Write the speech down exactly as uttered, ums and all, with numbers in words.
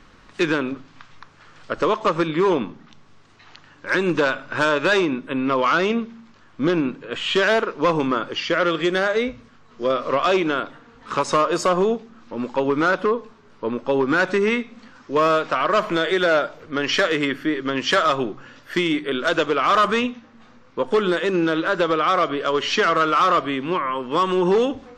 إذن أتوقف اليوم عند هذين النوعين من الشعر، وهما الشعر الغنائي، ورأينا خصائصه ومقوماته ومقوماته، وتعرفنا إلى منشأه في منشأه في الأدب العربي، وقلنا إن الأدب العربي أو الشعر العربي معظمه